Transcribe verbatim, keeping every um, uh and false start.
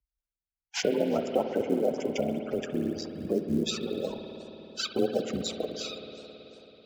Sagan left Doctor Who after Jon Pertwee's Big New serial, Split Head from Space.